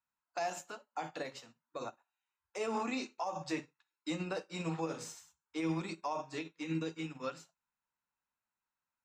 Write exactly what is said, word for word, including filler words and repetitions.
काय असतं? अट्रॅक्शन. बघा, every object in the inverse every object in the inverse